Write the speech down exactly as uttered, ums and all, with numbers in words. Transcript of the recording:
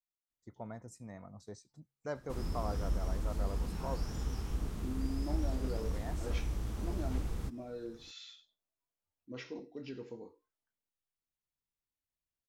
que comenta cinema. Não sei se tu deve ter ouvido falar já dela, Isabela Boscov. Não lembro dela. Conhece? Acho, não lembro, mas... Mas diga, por favor.